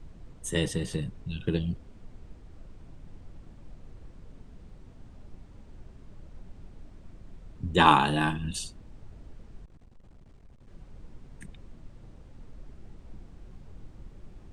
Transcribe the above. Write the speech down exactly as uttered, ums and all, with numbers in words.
Sí, sí, sí, yo creo. Ya, ya. es-